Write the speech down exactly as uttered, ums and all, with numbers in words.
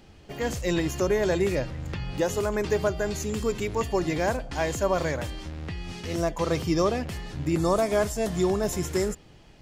En la historia de la liga, ya solamente faltan cinco equipos por llegar a esa barrera. En la corregidora, Dinora Garza dio una asistencia